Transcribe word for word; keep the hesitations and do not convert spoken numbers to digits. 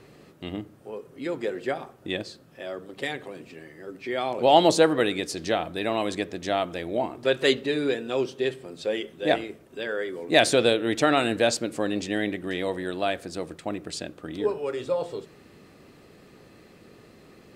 Mm-hmm. Well, you'll get a job. Yes. Or mechanical engineering or geology. Well, almost everybody gets a job. They don't always get the job they want. But they do in those disciplines. They, they, yeah. They're able to. Yeah, so the return on investment for an engineering degree over your life is over twenty percent per year. Well, what he's also